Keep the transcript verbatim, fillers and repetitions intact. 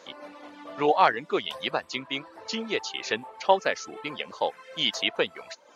若二人各引一万精兵，今夜起身，超在蜀兵营后，一齐奋勇。